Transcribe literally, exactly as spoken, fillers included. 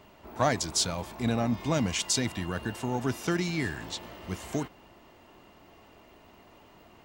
prides itself in an unblemished safety record for over thirty years with fourteen